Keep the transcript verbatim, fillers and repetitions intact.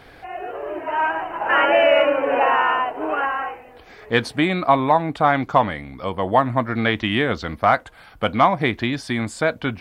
It's been a long time coming, over one hundred eighty years in fact, but now Haiti seems set to